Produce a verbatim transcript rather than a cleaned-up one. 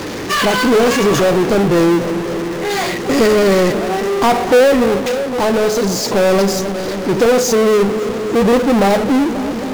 para crianças e jovens também. É, apoio às nossas escolas. Então, assim, o Grupo M A P